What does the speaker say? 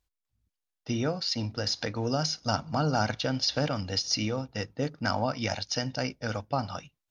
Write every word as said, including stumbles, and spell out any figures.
Tio simple spegulas la mallarĝan sferon de scio de deknaŭ-jarcentaj eŭropanoj.